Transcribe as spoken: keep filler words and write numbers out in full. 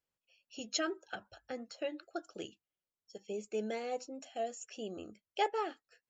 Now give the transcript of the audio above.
He jumped up and turned quickly to face the imagined her screaming, "Get back!